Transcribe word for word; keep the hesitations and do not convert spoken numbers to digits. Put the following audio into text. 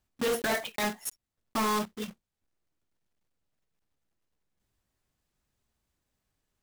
los practicantes. Okay.